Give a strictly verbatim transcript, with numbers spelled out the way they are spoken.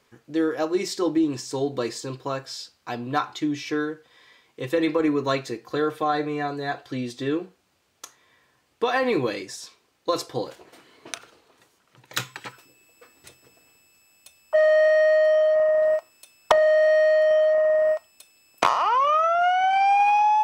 they're at least still being sold by Simplex. I'm not too sure. If anybody would like to clarify me on that, please do. But anyways, let's pull it.